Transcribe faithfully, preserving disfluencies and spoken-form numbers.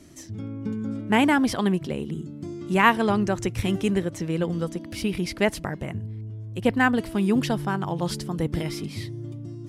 Mijn naam is Annemiek Lely. Jarenlang dacht ik geen kinderen te willen omdat ik psychisch kwetsbaar ben. Ik heb namelijk van jongs af aan al last van depressies.